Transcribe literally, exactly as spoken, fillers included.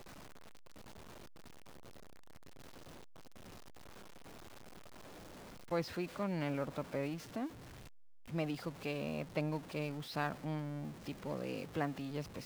Pues fui con el ortopedista. Me dijo que tengo que usar un tipo de plantilla especial